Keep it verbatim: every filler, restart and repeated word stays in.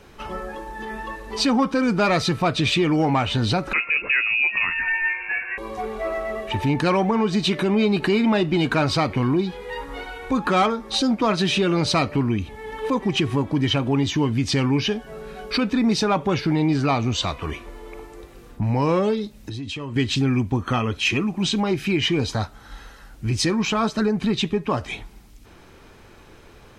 Se hotărâ dar a se face și el om așezat. Și fiindcă românul zice că nu e nicăieri mai bine ca în satul lui, păcal se întoarse și el în satul lui. Făcu ce făcu, deși agonisi o vițelușă și-o trimise la pășuneniți la azul satului. Măi, ziceau vecinii lui Păcală, ce lucru să mai fie și ăsta? Vițelușa asta le întrece pe toate.